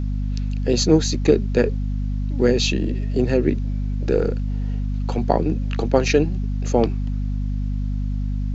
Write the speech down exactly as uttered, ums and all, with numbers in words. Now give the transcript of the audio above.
and it's no secret that where she inherited the compound compunction from.